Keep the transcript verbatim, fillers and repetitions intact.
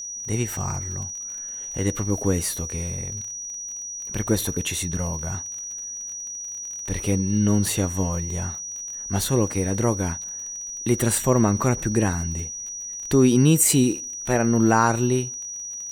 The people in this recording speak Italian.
devi farlo. Ed è proprio questo che, per questo che ci si droga, perché non si ha voglia, ma solo che la droga li trasforma ancora più grandi. Tu inizi per annullarli